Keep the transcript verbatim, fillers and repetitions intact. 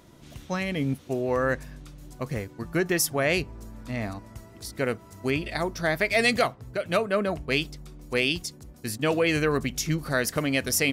planning for. Okay, we're good this way. Now, just gotta wait out traffic and then go. Go. No, no, no, wait, wait. There's no way that there would be two cars coming at the same